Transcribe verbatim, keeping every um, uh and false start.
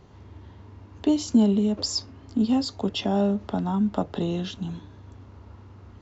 песня лепс я скучаю по нам по прежним